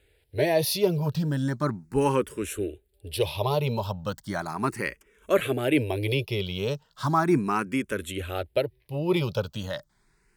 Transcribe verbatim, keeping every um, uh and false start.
میں ایسی انگوٹھی ملنے پر بہت خوش ہوں جو ہماری محبت کی علامت ہے اور ہماری منگنی کے لیے ہماری مادی ترجیحات پر پوری اترتی ہے۔